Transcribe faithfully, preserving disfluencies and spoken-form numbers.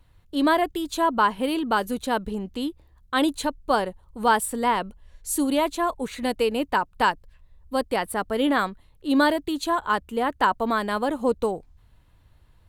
इमारतीच्या बाहेरील बाजूच्या भिंती आणि छप्पर वा स्लॅब सूर्याच्या उष्णतेने तापतात व त्याचा परिणाम इमारतीच्या आतल्या तापमानावर होतो.